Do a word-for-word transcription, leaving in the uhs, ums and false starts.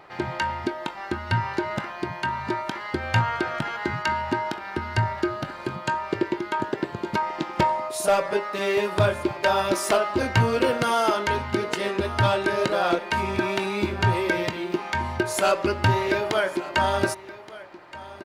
सब ते वड्डा सतगुर नानक जिन कल राखी मेरी, सब ते वड्डा